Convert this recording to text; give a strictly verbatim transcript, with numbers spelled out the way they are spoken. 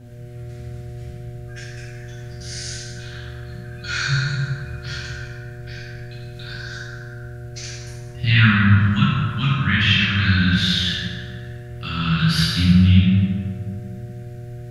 Hey, um, what what ratio does uh Steam need?